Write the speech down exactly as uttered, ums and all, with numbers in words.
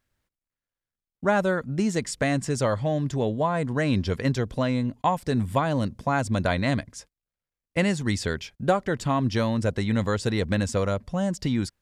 Rather, these expanses are home to a wide range of interplaying, often violent plasma dynamics. In his research, Doctor Tom Jones at the University of Minnesota plans to use